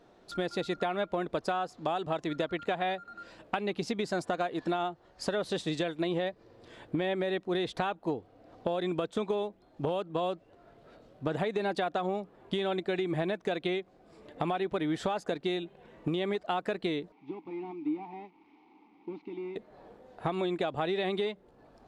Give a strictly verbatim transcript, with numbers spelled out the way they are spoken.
इसमें से सत्तानवे पॉइंट पचास बाल भारती विद्यापीठ का है। अन्य किसी भी संस्था का इतना सर्वश्रेष्ठ रिजल्ट नहीं है। मैं मेरे पूरे स्टाफ को और इन बच्चों को बहुत बहुत बधाई देना चाहता हूं कि इन्होंने कड़ी मेहनत करके हमारे ऊपर विश्वास करके नियमित आकर के जो परिणाम दिया है उसके लिए हम इनके आभारी रहेंगे।